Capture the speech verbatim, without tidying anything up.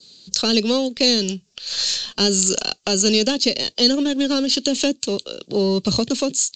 צריכה לגמור, כן. אז, אז אני יודעת שאין הרבה גמירה משותפת, או, או פחות נפוץ.